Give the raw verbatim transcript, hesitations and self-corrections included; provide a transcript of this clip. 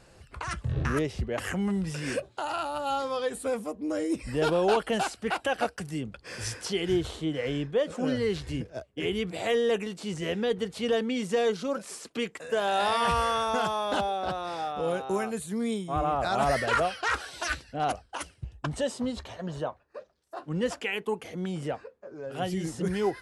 ويش بخمم مزيان اه باغي يصيفطني دابا هو كان سبيكتاكل قديم زدتي عليه شي لعيبات ولا جديد يعني بحال قلتي زعما درتي لا ميزاجور السبيكتاكل وانا سمي راه بعدا راه انت سميتك حمزه والناس كيعيطوك حميزه غادي يسميوك